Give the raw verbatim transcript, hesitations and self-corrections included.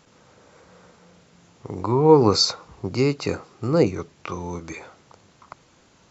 голос дети на ютубе